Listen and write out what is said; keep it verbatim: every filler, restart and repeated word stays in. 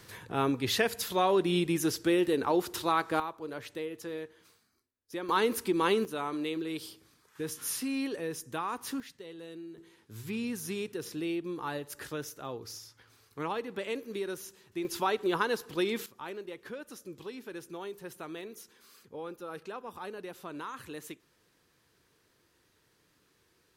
ähm, Geschäftsfrau, die dieses Bild in Auftrag gab und erstellte. Sie haben eins gemeinsam, nämlich das Ziel ist darzustellen, wie sieht das Leben als Christ aus. Und heute beenden wir das, den zweiten Johannesbrief, einen der kürzesten Briefe des Neuen Testaments und äh, ich glaube auch einer der vernachlässigten.